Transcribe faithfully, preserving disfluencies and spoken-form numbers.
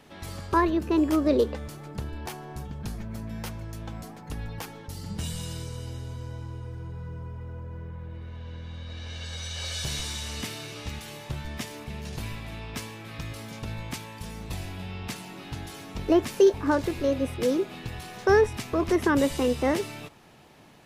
or you can Google it. Let's see how to play this game. First, focus on the center.